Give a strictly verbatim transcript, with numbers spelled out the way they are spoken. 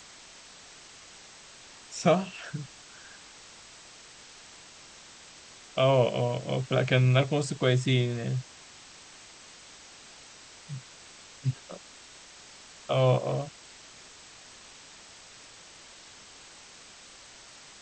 صح. اه اه اه فلا كان ألف ونص كويسين يعني. اه اه